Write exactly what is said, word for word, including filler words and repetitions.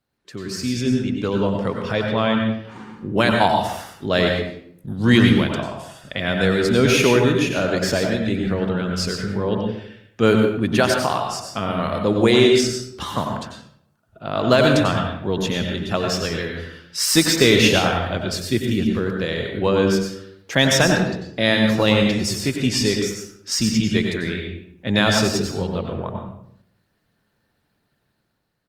tour season, the Build on Pro pipeline went off, like really went off. And there was no shortage of excitement being hurled around the surfing world, but with just cause. Uh, the waves pumped. Uh, eleven-time world champion Kelly Slater, six days shy of his fiftieth birthday, was transcendent and claimed his fifty-sixth C T victory, and now sits as world number one.